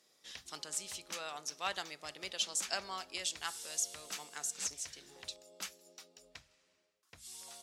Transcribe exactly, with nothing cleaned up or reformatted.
Fantasiefigur und so weiter. Mir bei den Metashows immer irgendetwas, wo man ausgesehen hat.